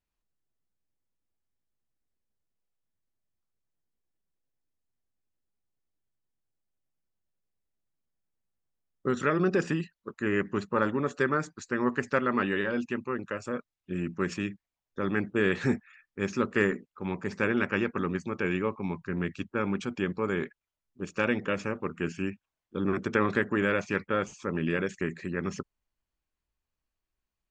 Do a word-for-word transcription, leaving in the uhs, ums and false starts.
Pues realmente sí, porque pues por algunos temas pues tengo que estar la mayoría del tiempo en casa y pues sí, realmente es lo que como que estar en la calle, por lo mismo te digo, como que me quita mucho tiempo de, de estar en casa porque sí, realmente tengo que cuidar a ciertas familiares que, que ya no se